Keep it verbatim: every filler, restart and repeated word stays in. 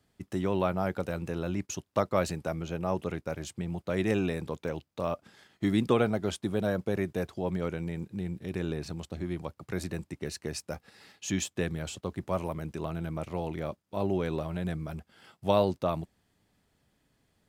sitten jollain aikajänteellä lipsut takaisin tämmöiseen autoritarismiin, mutta edelleen toteuttaa hyvin todennäköisesti Venäjän perinteet huomioiden, niin, niin edelleen semmoista hyvin vaikka presidenttikeskeistä systeemiä, jossa toki parlamentilla on enemmän roolia, alueilla on enemmän valtaa, mutta